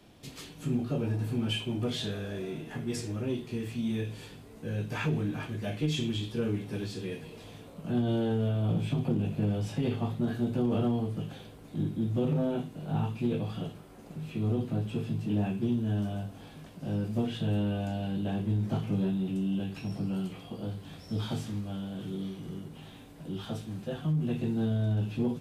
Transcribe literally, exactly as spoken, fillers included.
في المقابل هذا فما شكون برشا يحب يسمع رايك في تحول احمد العكاشي ومجدي تراوي للترجي الرياضي. أه شو نقول لك، صحيح وقتنا احنا تو راهو برا عقليه اخرى. في اوروبا تشوف انت لاعبين أه برشا لاعبين انتقلوا، يعني كيف نقولوا الخصم الخصم نتاعهم، لكن في وقت